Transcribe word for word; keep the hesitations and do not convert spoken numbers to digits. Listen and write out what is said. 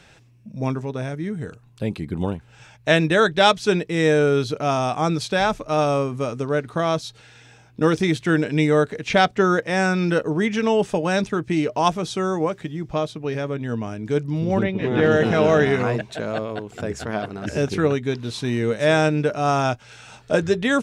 Wonderful to have you here. Thank you. Good morning. And Derek Dobson is uh, on the staff of uh, the Red Cross Northeastern New York chapter and regional philanthropy officer. What could you possibly have on your mind? Good morning, Derek. How are you? Hi, Joe. Thanks for having us. It's really good to see you. And uh, uh, the dear